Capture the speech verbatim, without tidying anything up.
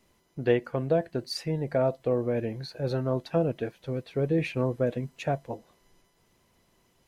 They conducted scenic outdoor weddings as an alternative to a traditional wedding chapel.